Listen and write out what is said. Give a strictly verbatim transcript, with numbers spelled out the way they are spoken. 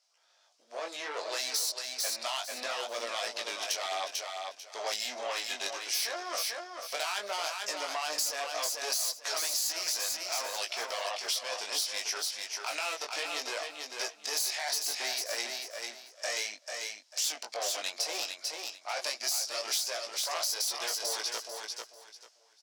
one year at least and not know whether or not you can do the job the way you wanted to do it. Sure, sure. But I'm not in the mindset of this coming season. I don't really care about Arthur Smith and his future. I'm not of the opinion that, that this has to be a a a Super Bowl winning team. I think this is another step in the process. So therefore, it's the